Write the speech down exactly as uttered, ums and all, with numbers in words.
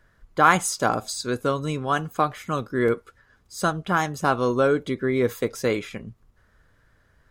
Dyestuffs with only one functional group sometimes have a low degree of fixation.